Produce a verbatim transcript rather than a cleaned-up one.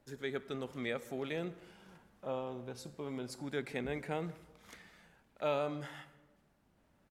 Ich habe dann noch mehr Folien. Äh, wäre super, wenn man es gut erkennen kann. Ähm,